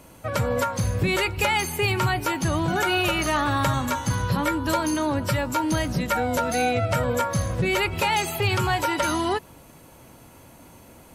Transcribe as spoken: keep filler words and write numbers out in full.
फिर कैसी मजदूरी राम, हम दोनों जब मजदूरी तो फिर कैसी मजदूरी।